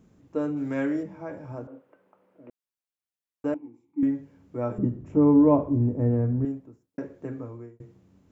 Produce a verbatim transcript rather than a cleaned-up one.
Then Mary hid her then he screamed while he threw rocks in an attempt to scare them away.